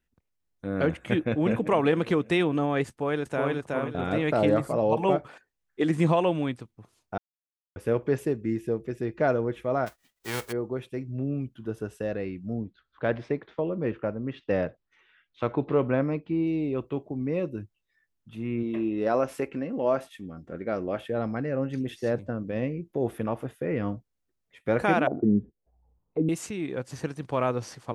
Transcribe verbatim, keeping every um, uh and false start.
Eu acho que o único problema que eu tenho, não é spoiler, tá? Spoiler, tá? Eu Ah, tenho é tá. que Eu ia eles falar, enrolam, opa. eles enrolam muito, pô. Isso eu percebi, isso eu percebi. Cara, eu vou te falar, eu, eu gostei muito dessa série aí, muito. Por causa disso aí que tu falou mesmo, por causa do mistério. Só que o problema é que eu tô com medo de ela ser que nem Lost, mano, tá ligado? Lost era maneirão de mistério Sim. também e, pô, o final foi feião. Espero que Cara, não. esse, a terceira temporada se fala